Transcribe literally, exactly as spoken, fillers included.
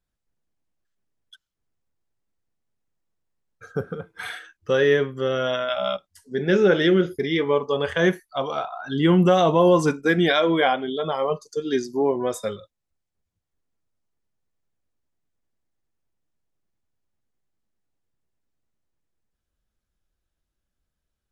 طيب، آه، بالنسبة ليوم الفري برضه أنا خايف أبقى اليوم ده أبوظ الدنيا قوي عن اللي أنا عملته طول الأسبوع مثلا.